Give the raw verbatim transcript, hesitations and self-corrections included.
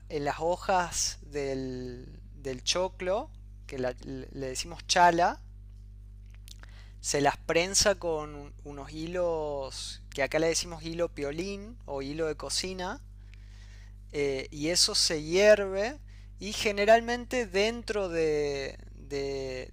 en las hojas del, del choclo, que la, le decimos chala, se las prensa con unos hilos, que acá le decimos hilo piolín o hilo de cocina, eh, y eso se hierve, y generalmente dentro de, de,